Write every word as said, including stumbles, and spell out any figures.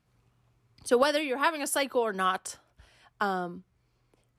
So whether you're having a cycle or not, um,